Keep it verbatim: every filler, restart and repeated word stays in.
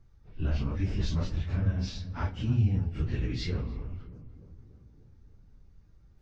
Las noticias más cercanas aquí en tu televisión.